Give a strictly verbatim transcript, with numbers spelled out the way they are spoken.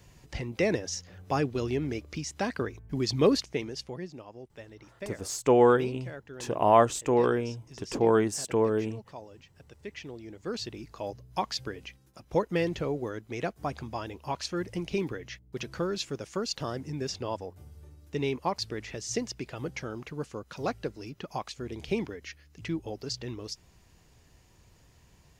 Pendennis by William Makepeace Thackeray, who is most famous for his novel Vanity Fair. To the story, the to our story, to Tori's story. A college at the fictional university called Oxbridge, a portmanteau word made up by combining Oxford and Cambridge, which occurs for the first time in this novel. The name Oxbridge has since become a term to refer collectively to Oxford and Cambridge, the two oldest and most